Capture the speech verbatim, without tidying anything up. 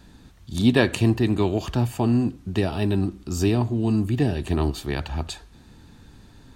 Jeder kennt den Geruch davon, der einen sehr hohen Wiedererkennungswert hat.